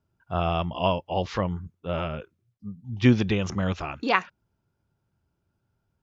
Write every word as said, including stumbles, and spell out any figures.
um, all, all from uh, Do the Dance Marathon. Yeah.